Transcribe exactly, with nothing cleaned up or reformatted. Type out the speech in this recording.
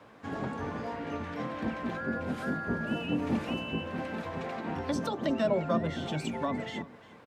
I still think that old rubbish is just rubbish.